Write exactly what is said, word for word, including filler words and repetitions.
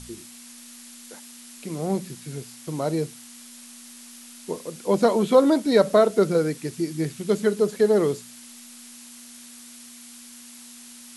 Sí. Que no, sí, sí, sí, son varias. O, o sea, usualmente y aparte, o sea, de que si disfruto ciertos géneros,